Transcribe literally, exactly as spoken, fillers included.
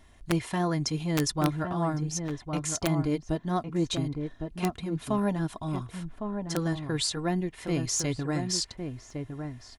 They fell into his while her arms, extended but not rigid, kept him far enough off to let her surrendered face say the rest.